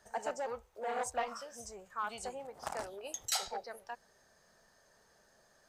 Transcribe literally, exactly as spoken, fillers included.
अच्छा जब मैं अप्लायंसेस जी हाथ से ही मिक्स करूंगी, तो जब तक